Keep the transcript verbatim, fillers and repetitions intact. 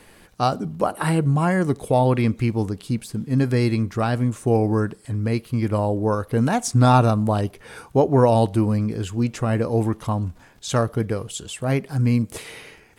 Uh, but I admire the quality in people that keeps them innovating, driving forward, and making it all work. And that's not unlike what we're all doing as we try to overcome sarcoidosis, right? I mean,